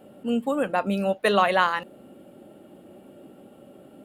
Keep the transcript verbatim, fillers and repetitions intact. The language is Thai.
มึงพูดเหมือนแบบมีงบเป็นร้อยล้าน